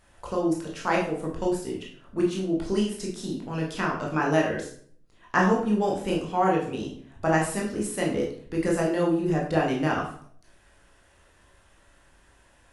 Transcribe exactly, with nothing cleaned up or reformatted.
closed a trifle for postage, which you will please to keep on account of my letters. I hope you won't think hard of me, but I simply send it because I know you have done enough.